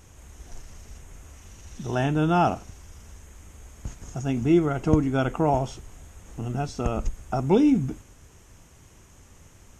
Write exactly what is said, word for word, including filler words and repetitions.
the land of nada. I think Beaver, I told you, got across, and that's uh, I believe